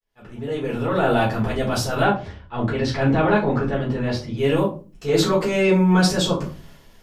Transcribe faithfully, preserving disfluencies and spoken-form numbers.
La primera Iberdrola, la campaña pasada, aunque eres cántabra, concretamente de Astillero, ¿qué es lo que más te ha sorprendido?